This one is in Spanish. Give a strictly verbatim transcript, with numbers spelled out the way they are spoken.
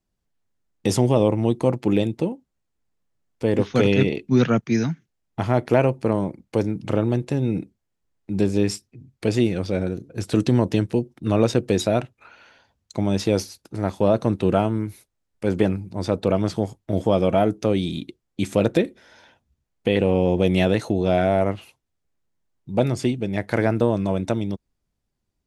Es un jugador muy corpulento, Muy pero fuerte, que, muy rápido. ajá, claro, pero pues realmente en- desde, es- pues sí, o sea, este último tiempo no lo hace pesar. Como decías, la jugada con Turam, pues bien, o sea, Turam es un, un jugador alto y, y fuerte, pero venía de jugar, bueno, sí, venía cargando noventa minutos.